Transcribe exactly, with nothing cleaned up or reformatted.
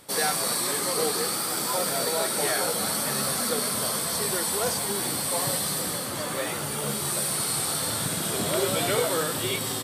See, there's less moving parts. The maneuver each